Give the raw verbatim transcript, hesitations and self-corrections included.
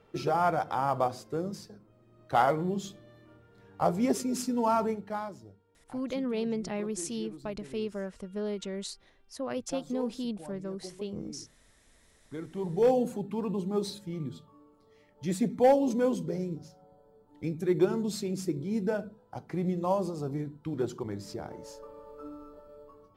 Jara a abastança, Carlos, havia se insinuado em casa. Food and raiment I receive by the favor of the villagers, so I take no heed for those things. Perturbou o futuro dos meus filhos, dissipou os meus bens, entregando-se em seguida a criminosas aventuras comerciais.